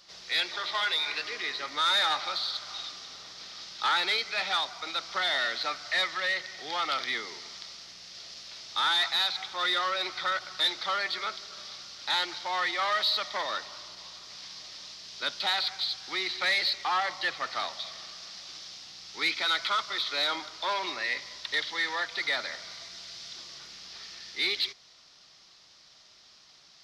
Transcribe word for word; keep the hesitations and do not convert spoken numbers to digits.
In performing the duties of my office, I need the help and the prayers of every one of you. I ask for your encouragement and for your support. The tasks we face are difficult. We can accomplish them only if we work together. Each